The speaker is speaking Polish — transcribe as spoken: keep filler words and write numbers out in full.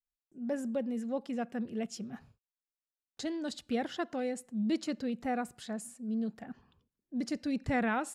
Bez zbędnej zwłoki zatem i lecimy. Czynność pierwsza to jest bycie tu i teraz przez minutę. Bycie tu i teraz